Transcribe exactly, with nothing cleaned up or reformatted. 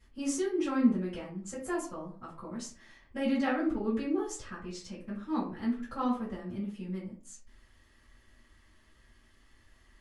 He soon joined them again, successful, of course. Lady Dalrymple would be most happy to take them home, and would call for them in a few minutes.